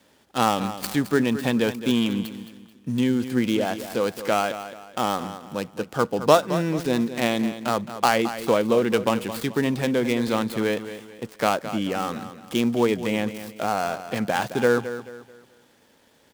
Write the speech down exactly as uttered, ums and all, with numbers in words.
um, Super Nintendo themed new three D S. So it's got um, like the purple buttons, and and uh, I so I loaded a bunch of Super Nintendo games onto it. It's got the um, Game Boy Advance uh, Ambassador